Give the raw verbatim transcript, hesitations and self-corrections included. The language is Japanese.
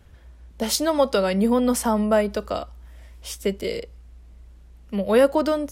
だしの素が日本のさんばいとかしてて、もう親子丼